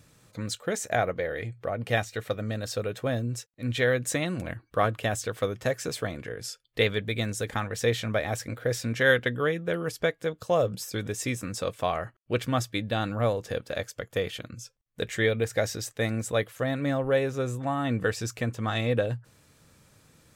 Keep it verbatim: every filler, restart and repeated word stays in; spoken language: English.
Comes Chris Atterbury, broadcaster for the Minnesota Twins, and Jared Sandler, broadcaster for the Texas Rangers. David begins the conversation by asking Chris and Jared to grade their respective clubs through the season so far, which must be done relative to expectations. The trio discusses things like Franmil Reyes' line versus Kenta Maeda,